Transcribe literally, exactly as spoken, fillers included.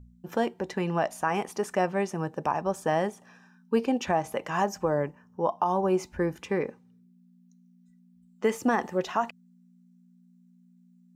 conflict between what science discovers and what the Bible says, we can trust that God's Word will always prove true. This month, we're talking